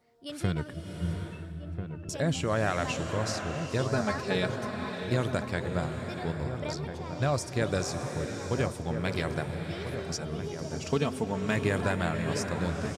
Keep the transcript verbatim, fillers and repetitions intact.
Főnök. Főnök. Az első ajánlásuk az, hogy érdemek helyett érdekekben gondolkozzunk. Ne azt kérdezzük, hogy hogyan fogom megérdemelni az előrelépést, hogyan fogom megérdemelni azt a döntést.